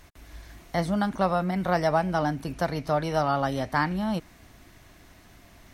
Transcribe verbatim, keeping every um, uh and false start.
És un enclavament rellevant de l'antic territori de la Laietània i